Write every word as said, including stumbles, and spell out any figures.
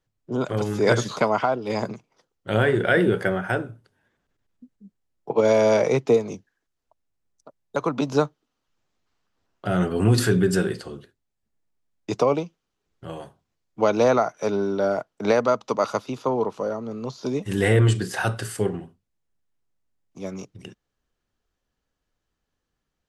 لا هو بس منتشر. كمحل يعني. ايوه ايوه كمحل. وايه تاني؟ تاكل بيتزا؟ انا بموت في البيتزا الايطالي. ايطالي؟ اه. ولا هي لا ال- اللي هي بقى بتبقى خفيفة ورفيعة من النص دي؟ اللي هي مش بتتحط في فورمه. يعني